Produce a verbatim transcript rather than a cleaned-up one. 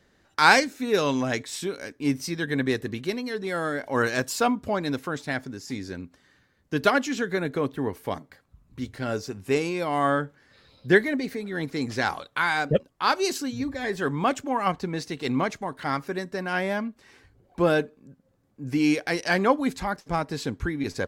I feel like it's either going to be at the beginning or the or, or at some point in the first half of the season, the Dodgers are going to go through a funk because they are they're going to be figuring things out. Uh, yep. Obviously, you guys are much more optimistic and much more confident than I am, but the I, I know we've talked about this in previous